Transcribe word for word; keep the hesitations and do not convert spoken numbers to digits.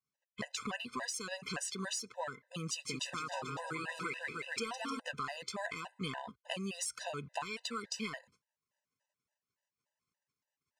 twenty-four seven customer support means you can turn on free. Download the Viator app now and use code Viator ten.